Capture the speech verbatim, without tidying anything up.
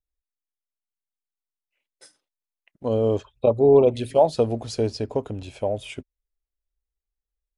Euh, ça vaut la différence? Ça vaut que c'est c'est quoi comme différence? Je sais